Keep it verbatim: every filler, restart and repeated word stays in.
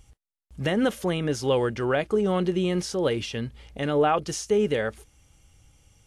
Then the flame is lowered directly onto the insulation and allowed to stay there